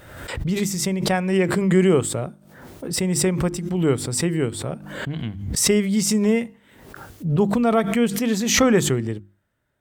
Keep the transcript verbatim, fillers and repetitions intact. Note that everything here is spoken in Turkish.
Birisi seni kendine yakın görüyorsa, seni sempatik buluyorsa, seviyorsa, Hı-hı. sevgisini dokunarak gösterirse şöyle söylerim.